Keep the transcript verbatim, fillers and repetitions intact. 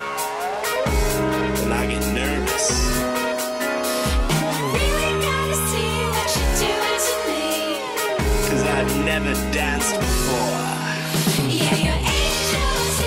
When I get nervous. I've never danced before. Yeah, you're